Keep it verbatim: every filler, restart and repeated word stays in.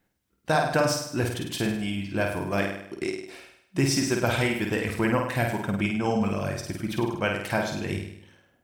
that does lift it to a new level. Like it, this is a behaviour that, if we're not careful, can be normalised. If we talk about it casually,